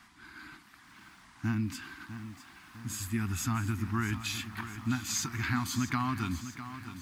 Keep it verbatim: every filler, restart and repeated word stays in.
And, and this is the other side of the bridge, and that's a house and a garden.